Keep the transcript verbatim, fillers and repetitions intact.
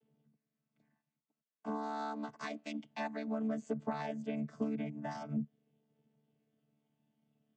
Um, I think everyone was surprised, including them.